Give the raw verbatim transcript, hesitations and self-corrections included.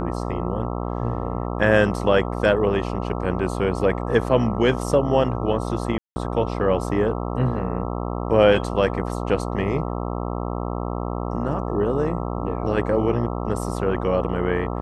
actually seen one. And like that relationship ended, so it's like if I'm with someone who wants to see a musical, sure, I'll see it. Mm-hmm. But like if it's just me, not really. Yeah. Like I wouldn't necessarily go out of my way